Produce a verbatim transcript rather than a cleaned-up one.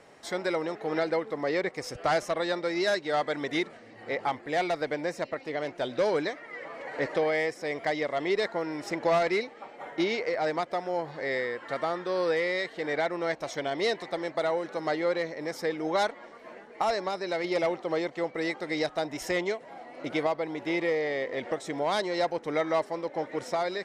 De la Unión Comunal de Adultos Mayores que se está desarrollando hoy día y que va a permitir eh, ampliar las dependencias prácticamente al doble. Esto es en calle Ramírez con cinco de abril y eh, además estamos eh, tratando de generar unos estacionamientos también para adultos mayores en ese lugar, además de la Villa del Adulto Mayor, que es un proyecto que ya está en diseño y que va a permitir eh, el próximo año ya postularlo a fondos concursables.